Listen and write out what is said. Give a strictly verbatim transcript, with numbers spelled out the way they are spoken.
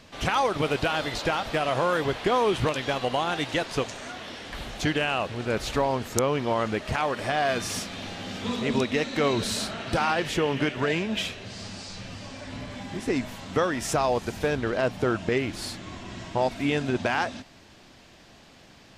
Coward with a diving stop. Got to hurry with goes running down the line. He gets him. Two down. With that strong throwing arm that Coward has, able to get Ghost. Dive, showing good range. He's a very solid defender at third base. Off the end of the bat.